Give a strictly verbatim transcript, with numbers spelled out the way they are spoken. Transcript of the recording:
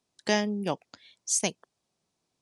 薑肉食